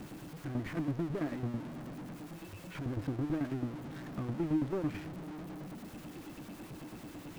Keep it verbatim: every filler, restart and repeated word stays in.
يعني حدث دائم حدث دائم أو به جرح